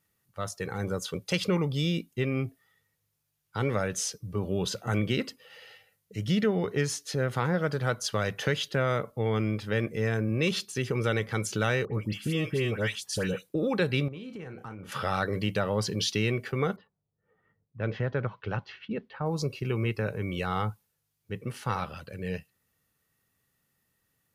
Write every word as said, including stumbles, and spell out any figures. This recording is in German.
was den Einsatz von Technologie in Anwaltsbüros angeht. Guido ist äh, verheiratet, hat zwei Töchter und wenn er nicht sich um seine Kanzlei und die vielen, vielen Rechtsfälle oder die Medienanfragen, die daraus entstehen, kümmert, dann fährt er doch glatt viertausend Kilometer im Jahr mit dem Fahrrad. Eine